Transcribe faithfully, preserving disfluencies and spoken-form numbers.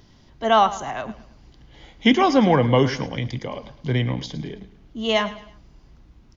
But also... He draws a more emotional anti-god than Ean Ormston did. Yeah.